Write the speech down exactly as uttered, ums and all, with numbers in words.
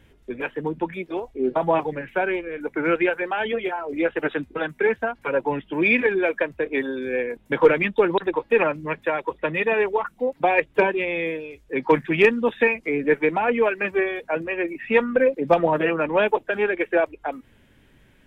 desde hace muy poquito. Eh, vamos a comenzar en, en los primeros días de mayo. Ya hoy día se presentó la empresa para construir el, alcanta- el eh, mejoramiento del borde costero. Nuestra costanera de Huasco va a estar eh, eh, construyéndose eh, desde mayo al mes de al mes de diciembre. Eh, vamos a tener una nueva costanera que se va a